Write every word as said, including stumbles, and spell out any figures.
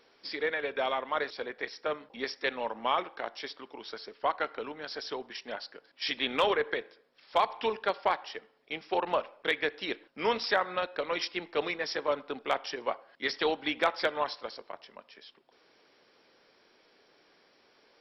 sirenele de alarmare să le testăm, este normal ca acest lucru să se facă, că lumea să se obișnuiască. Și din nou repet, faptul că facem informări, pregătiri, nu înseamnă că noi știm că mâine se va întâmpla ceva. Este obligația noastră să facem acest lucru.